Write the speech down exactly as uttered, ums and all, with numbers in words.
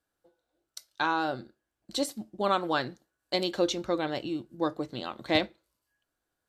um, just one-on-one, any coaching program that you work with me on, okay?